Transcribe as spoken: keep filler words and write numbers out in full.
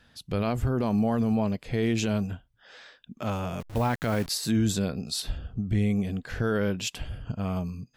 But I've heard on more than one occasion uh, black-eyed Susans being encouraged um,